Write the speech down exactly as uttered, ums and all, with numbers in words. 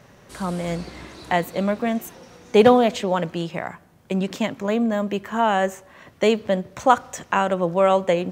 come in as immigrants, they don't actually want to be here. And you can't blame them because they've been plucked out of a world they